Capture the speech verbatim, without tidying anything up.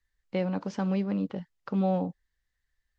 Es una cosa muy bonita, como